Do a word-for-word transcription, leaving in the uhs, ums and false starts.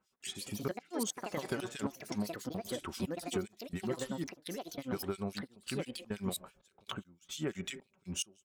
aussi à lutter contre une source